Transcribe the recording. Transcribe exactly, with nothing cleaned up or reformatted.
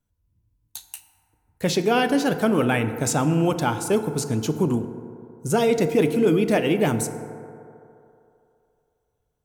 Ka shiga tashar Kano Line ka samu mota sai ku fuskanci kudu. Za a yi tafiyar kilomita ɗari da hamsin.